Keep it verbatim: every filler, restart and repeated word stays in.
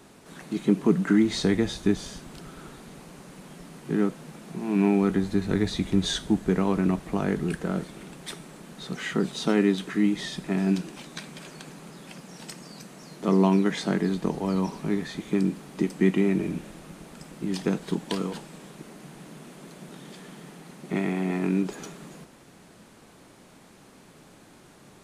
You can put grease. I guess this, you know, I don't know what is this. I guess you can scoop it out and apply it with that. So short side is grease and the longer side is the oil. I guess you can dip it in and use that to oil. And